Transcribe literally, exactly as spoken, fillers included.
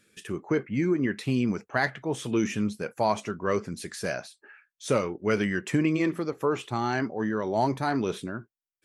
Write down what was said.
to equip you and your team with practical solutions that foster growth and success. So whether you're tuning in for the first time or you're a longtime listener,